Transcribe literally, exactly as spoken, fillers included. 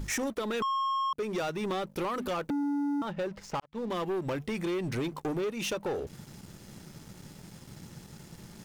શું તમે યાદીમાં ત્રણ carton health sathu maavu multigrain drink ઉમેરી શકો?